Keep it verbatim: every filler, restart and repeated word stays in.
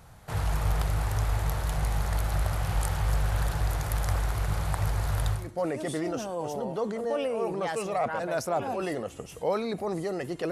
Λοιπόν, εκεί επειδή είναι ο Snoop Dogg είναι ο γνωστός ράπερ. Πολύ γνωστός. Όλοι λοιπόν βγαίνουν εκεί και